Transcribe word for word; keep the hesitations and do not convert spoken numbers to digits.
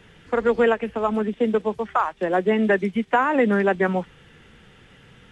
proprio quella che stavamo dicendo poco fa, cioè l'agenda digitale noi l'abbiamo